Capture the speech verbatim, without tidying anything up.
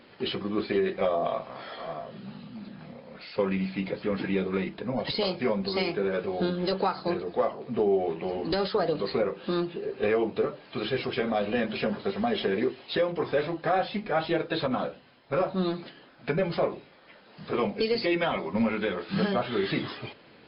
ese produce a, a solidificación, sería do leite, non? A separación sí, do leite sí. do, mm, do cuajo, do, cuajo do, do, do suero, do suero. Mm. é outra, entón eso xa é máis lento, xa é un proceso máis serio, xa é un proceso casi, casi artesanal, verdad? Mm. Entendemos algo? Perdón, expliqueime algo, non é de clásico que sí.